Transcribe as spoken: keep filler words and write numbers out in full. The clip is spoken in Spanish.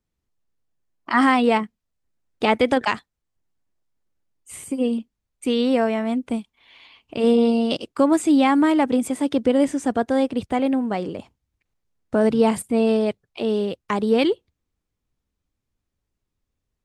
Ajá, ya, ya te toca. Sí, sí, obviamente. Eh, ¿cómo se llama la princesa que pierde su zapato de cristal en un baile? Podría ser eh, Ariel,